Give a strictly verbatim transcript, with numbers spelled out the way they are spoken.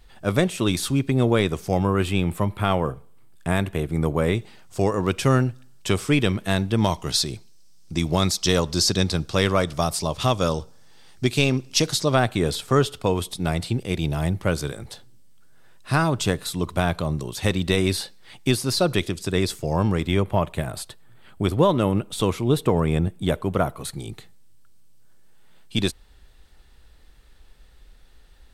eventually sweeping away the former regime from power and paving the way for a return to freedom and democracy. The once jailed dissident and playwright Václav Havel became Czechoslovakia's first post nineteen eighty-nine president. How Czechs look back on those heady days is the subject of today's Forum Radio podcast, with well-known social historian Jakub Rakosník. He dis-